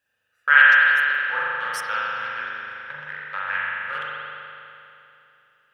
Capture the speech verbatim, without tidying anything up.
France is the fourth most populated country behind England.